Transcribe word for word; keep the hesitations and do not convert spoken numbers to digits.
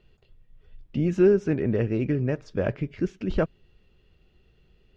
Diese sind in der Regel Netzwerke christlicher